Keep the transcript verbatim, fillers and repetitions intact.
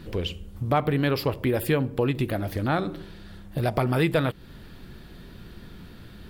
Pues va primero su aspiración política nacional, en la palmadita en la...